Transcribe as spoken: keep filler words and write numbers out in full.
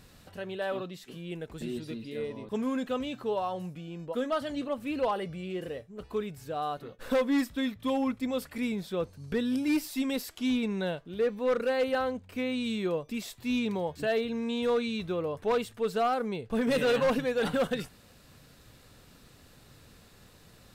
tremila euro di skin così sì, su due sì, piedi siamo... Come unico amico ha un bimbo. Come immagine di profilo ha le birre. Un alcolizzato. Ho visto il tuo ultimo screenshot. Bellissime skin. Le vorrei anche io. Ti stimo. Sei il mio idolo. Puoi sposarmi? Poi vedo le volte vedo le immagini.